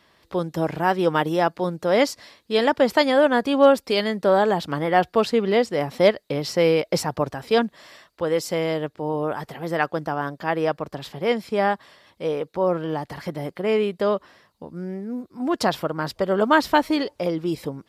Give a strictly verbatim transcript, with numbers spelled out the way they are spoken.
punto radio maría punto es y en la pestaña donativos tienen todas las maneras posibles de hacer ese, esa aportación. Puede ser por a través de la cuenta bancaria, por transferencia, eh, por la tarjeta de crédito, muchas formas, pero lo más fácil, el Bizum.